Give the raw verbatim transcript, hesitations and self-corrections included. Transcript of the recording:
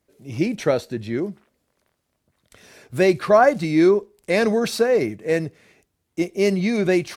he trusted you. They cried to you and were saved, and in you they